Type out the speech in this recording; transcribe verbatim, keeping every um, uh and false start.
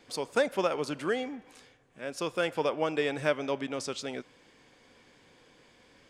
I'm so thankful that was a dream, and so thankful that one day in heaven there'll be no such thing as